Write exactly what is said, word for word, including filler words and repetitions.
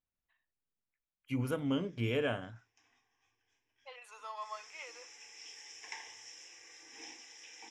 Que usa mangueira. Eles usam uma mangueira.